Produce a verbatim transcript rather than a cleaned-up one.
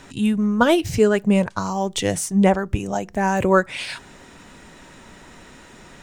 You might feel like, man, I'll just never be like that. Or